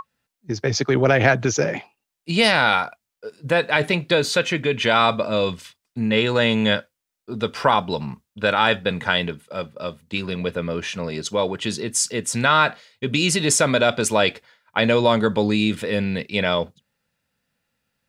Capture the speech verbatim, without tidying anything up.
is basically what I had to say. Yeah, that I think does such a good job of nailing the problem that I've been kind of, of, of dealing with emotionally as well, which is it's, it's not, it'd be easy to sum it up as like, I no longer believe in, you know,